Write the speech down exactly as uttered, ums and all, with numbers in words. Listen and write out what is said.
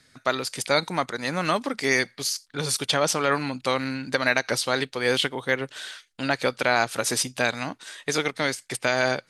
para los que estaban como aprendiendo, ¿no? Porque pues los escuchabas hablar un montón de manera casual y podías recoger una que otra frasecita, ¿no? Eso creo que, es- que está